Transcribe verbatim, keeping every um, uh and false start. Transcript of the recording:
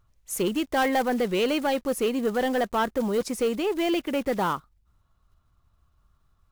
செய்தித்தாள்ல வந்த வேலைவாய்ப்பு செய்தி விவரங்கள பார்த்து முயற்சி செய்தே வேலை கிடைத்ததா?